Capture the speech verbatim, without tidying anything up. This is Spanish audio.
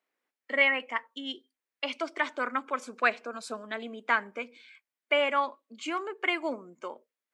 Rebeca, y estos trastornos, por supuesto, no son una limitante, pero yo me pregunto,